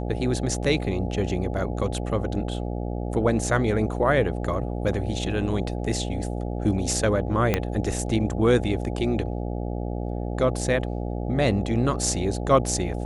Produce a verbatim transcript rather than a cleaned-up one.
but he was mistaken in judging about God's providence. For when Samuel inquired of God whether he should anoint this youth, whom he so admired and esteemed worthy of the kingdom, God said, "Men do not see as God seeth.